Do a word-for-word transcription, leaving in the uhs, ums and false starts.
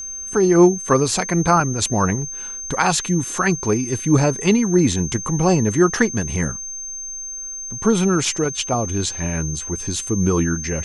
for you, for the second time this morning, to ask you frankly if you have any reason to complain of your treatment here." The prisoner stretched out his hands with his familiar gesture.